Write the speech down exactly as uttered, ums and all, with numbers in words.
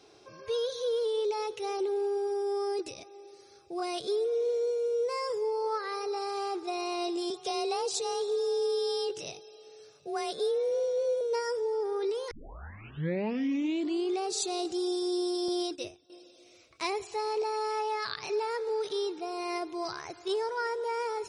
به لكنود وإنه على ذلك لشهيد وإنه لشديد أفلا يعلم إذا بعثر ما